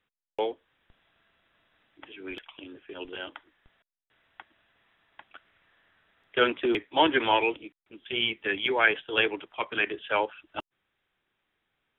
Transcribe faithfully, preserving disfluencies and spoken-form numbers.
As we clean the fields out. Going to Mongo model, you can see the U I is still able to populate itself.